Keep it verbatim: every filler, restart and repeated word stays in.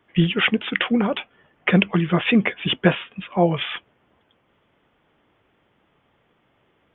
Videoschnitt zu tun hat, kennt Oliver Fink sich bestens aus.